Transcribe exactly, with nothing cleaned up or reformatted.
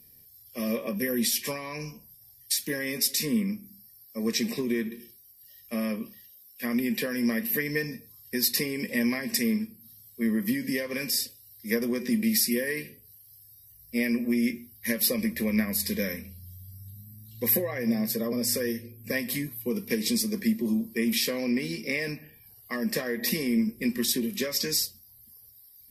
uh, a very strong, experienced team, uh, which included uh, County Attorney Mike Freeman, his team, and my team. We reviewed the evidence together with the B C A, and we have something to announce today. Before I announce it, I want to say thank you for the patience of the people who they've shown me and our entire team in pursuit of justice.